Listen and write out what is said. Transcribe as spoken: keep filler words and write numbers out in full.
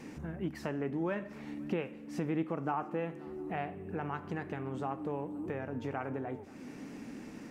eh, X L due, che se vi ricordate è la macchina che hanno usato per girare The Light